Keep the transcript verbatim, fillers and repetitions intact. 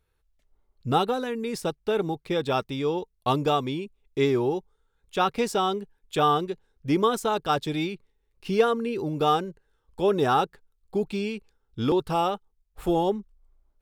નાગાલેન્ડની સત્તર મુખ્ય જાતિઓ અંગામી, એઓ, ચાખેસાંગ, ચાંગ, દિમાસા કાચરી, ખિયામ્નીઉંગાન, કોન્યાક, કુકી, લોથા, ફોમ